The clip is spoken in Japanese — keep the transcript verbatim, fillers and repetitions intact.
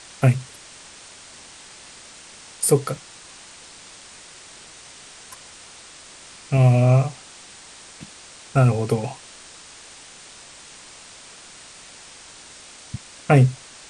はい。そっか。ああ、なるほど。はい。